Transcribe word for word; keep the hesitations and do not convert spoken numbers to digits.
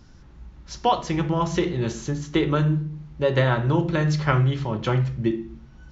Sport Singapore said in a statement that there are no plans currently for a joint bid